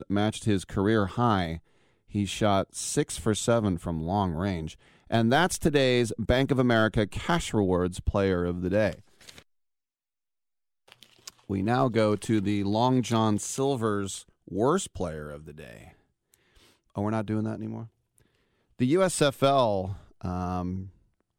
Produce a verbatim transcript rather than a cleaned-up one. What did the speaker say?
matched his career high. He shot six for seven from long range. And that's today's Bank of America Cash Rewards Player of the Day. We now go to the Long John Silver's Worst Player of the Day. Oh, we're not doing that anymore? The U S F L um,